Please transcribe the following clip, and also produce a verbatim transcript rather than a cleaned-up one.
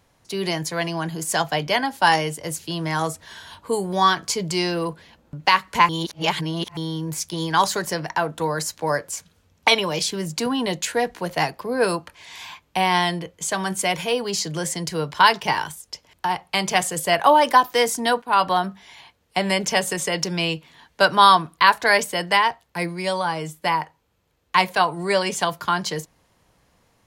students or anyone who self-identifies as females who want to do backpacking, skiing, all sorts of outdoor sports. Anyway, she was doing a trip with that group and someone said, hey, we should listen to a podcast. Uh, and Tessa said, oh, I got this, no problem. And then Tessa said to me, but Mom, after I said that, I realized that I felt really self-conscious.